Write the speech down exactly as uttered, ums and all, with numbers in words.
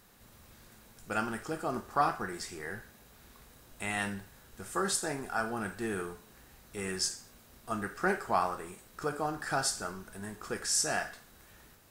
But I'm going to click on the properties here, and the first thing I want to do is under print quality, click on custom and then click set.